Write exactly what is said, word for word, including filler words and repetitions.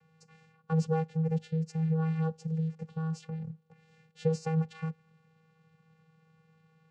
I was working with a tutor who I had to leave the classroom. She was so much happier.